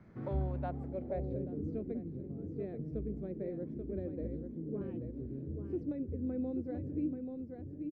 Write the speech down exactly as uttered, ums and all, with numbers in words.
Oh, that's a good question. Stuffing. Yeah, stuffing's my favourite. Without a doubt. Why? It's just my, it's my mum's recipe. My mum's recipe.